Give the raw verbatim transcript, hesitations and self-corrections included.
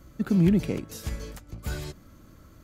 to communicate.